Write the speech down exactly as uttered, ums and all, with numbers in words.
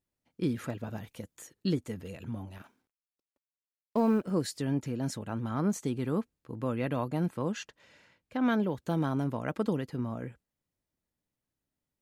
I själva verket lite väl många. Om hustrun till en sådan man stiger upp och börjar dagen först kan man låta mannen vara på dåligt humör.